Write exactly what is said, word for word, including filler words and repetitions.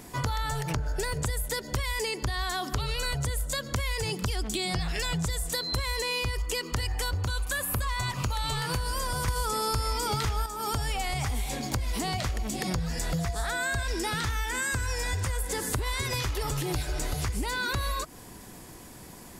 Walk, not just a penny dog. I'm not just a penny you get. I'm not just a penny you can pick up off the sidewalk. Ooh, yeah. Hey, I'm not, I'm not just a penny you can. No.